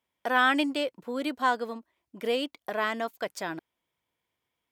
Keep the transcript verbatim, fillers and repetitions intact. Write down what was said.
റാണിന്റെ ഭൂരിഭാഗവും great Rann of കച്ചാണ്.